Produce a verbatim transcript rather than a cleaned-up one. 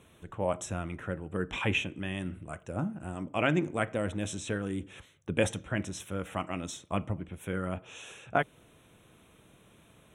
a quite um, incredible, very patient man, Lakhdar. Um, I don't think Lakhdar is necessarily the best apprentice for front runners. I'd probably prefer a, a